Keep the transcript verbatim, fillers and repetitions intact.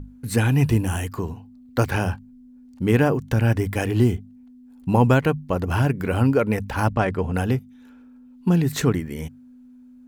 जाने दिन आएको तथा मेरा उत्तराधिकारीले मबाट पदभार ग्रहण गर्ने थाहा पाएको हुनाले मैले छोडिदिएँ।